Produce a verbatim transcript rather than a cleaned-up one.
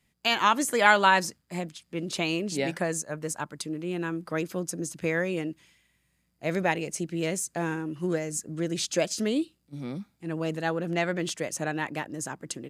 And obviously our lives have been changed yeah. because of this opportunity. And I'm grateful to Mister Perry and everybody at T P S um, who has really stretched me mm-hmm. in a way that I would have never been stretched had I not gotten this opportunity.